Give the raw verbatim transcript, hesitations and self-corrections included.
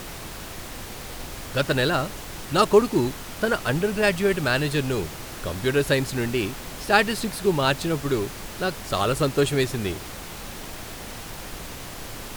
గత నెల నా కొడుకు తన అండర్ గ్రాడ్యుయేట్ మేజర్ను కంప్యూటర్ సైన్స్ నుండి స్టాటిస్టిక్స్కు మార్చినప్పుడు నాకు చాలా సంతోషమేసింది.